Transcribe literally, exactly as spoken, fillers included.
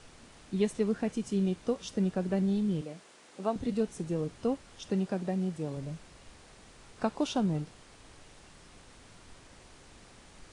Если вы хотите иметь то, что никогда не имели, вам придется делать то, что никогда не делали. Коко Шанель.